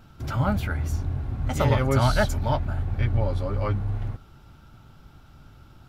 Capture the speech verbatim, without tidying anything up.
Times, Reese. That's yeah, a lot of was, time. That's a lot, man. It was. I, I